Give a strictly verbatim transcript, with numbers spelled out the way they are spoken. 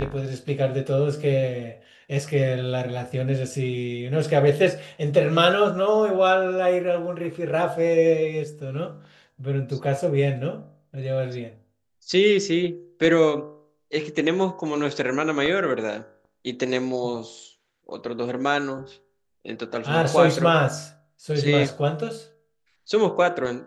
te puedes explicar de todo, es que es que la relación es así, no, es que a veces entre hermanos, ¿no? Igual hay algún rifirrafe y esto, ¿no? Pero en tu caso, bien, ¿no? Lo llevas bien. Sí, sí, pero es que tenemos como nuestra hermana mayor, ¿verdad? Y tenemos otros dos hermanos, en total somos Ah, sois cuatro. más, sois más, Sí, ¿cuántos? somos cuatro.